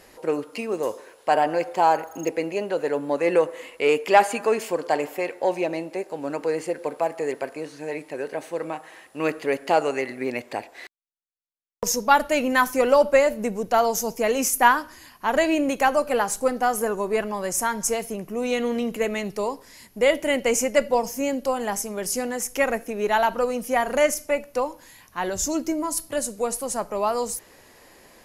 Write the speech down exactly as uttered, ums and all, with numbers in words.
productivo para no estar dependiendo de los modelos eh, clásicos y fortalecer, obviamente, como no puede ser por parte del Partido Socialista de otra forma, nuestro estado del bienestar. Por su parte, Ignacio López, diputado socialista, ha reivindicado que las cuentas del Gobierno de Sánchez incluyen un incremento del treinta y siete por ciento en las inversiones que recibirá la provincia respecto a los últimos presupuestos aprobados.